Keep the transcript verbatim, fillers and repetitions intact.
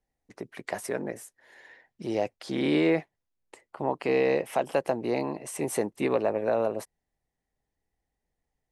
multiplicaciones. Y aquí como que falta también ese incentivo, la verdad, a los